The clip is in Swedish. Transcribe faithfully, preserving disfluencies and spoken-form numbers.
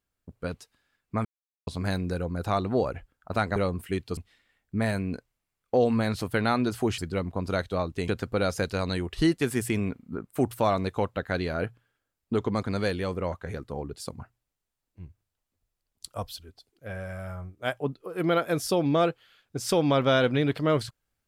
man vet vad som händer om ett halvår. Att han kan drömflytt. Och, men om Enzo Fernandez får sitt drömkontrakt och allting på det sättet han har gjort hittills i sin fortfarande korta karriär, då kommer man kunna välja och vraka helt och hållet i sommar. Mm. Absolut. Eh, och, och, jag menar, en sommar en sommarvärvning, då kan man också